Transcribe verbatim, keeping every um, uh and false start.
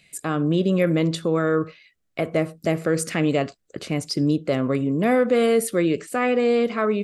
Um, meeting your mentor at that, that first time you got a chance to meet them. Were you nervous? Were you excited? How were you